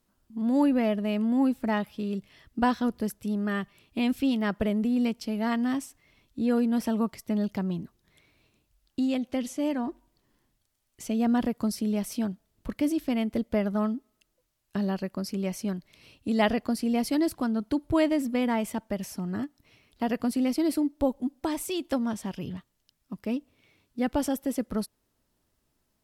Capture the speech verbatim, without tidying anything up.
muy verde, muy frágil, baja autoestima, en fin, aprendí, le eché ganas y hoy no es algo que esté en el camino. Y el tercero se llama reconciliación, porque es diferente el perdón a la reconciliación. Y la reconciliación es cuando tú puedes ver a esa persona. La reconciliación es un, po- un pasito más arriba, ¿ok? Ya pasaste ese proceso.